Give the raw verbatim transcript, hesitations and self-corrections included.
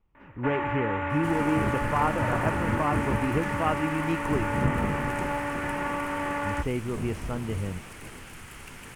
right here. He will be the Father, our Heavenly Father will be his Father uniquely. And the Savior will be a son to him.